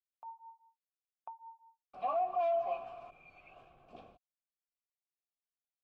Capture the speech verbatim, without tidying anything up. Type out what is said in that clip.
Door closing.